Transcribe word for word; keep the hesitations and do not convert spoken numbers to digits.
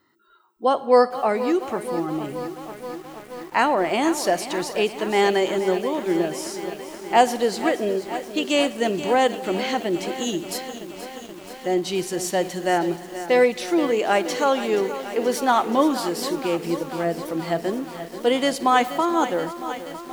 What work are you performing? Our ancestors ate the manna in the wilderness. As it is written, he gave them bread from heaven to eat. Then Jesus said to them, Very truly I tell you, it was not Moses who gave you the bread from heaven, but it is my Father